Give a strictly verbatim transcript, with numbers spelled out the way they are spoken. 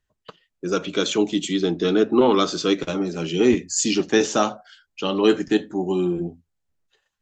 des applications qui utilisent Internet. Non, là, ce serait quand même exagéré. Si je fais ça, j'en aurais peut-être pour, euh,